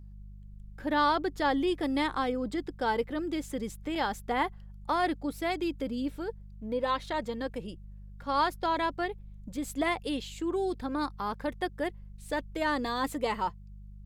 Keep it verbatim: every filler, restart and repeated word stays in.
खराब चाल्ली कन्नै आयोजत कार्यक्रम दे सरिस्ते आस्तै हर कुसै दी तरीफ निराशाजनक ही, खास तौरा पर जिसलै एह् शुरू थमां आखर तक्कर सत्यानास गै हा।